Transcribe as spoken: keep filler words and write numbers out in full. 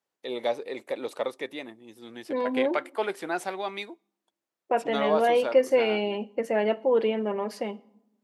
el gas, el, los carros que tienen. Y uno dice, ¿para qué, ¿para qué coleccionas algo, amigo? Para si no tenerlo ahí usar, que, o sea, se, que se vaya pudriendo, no sé.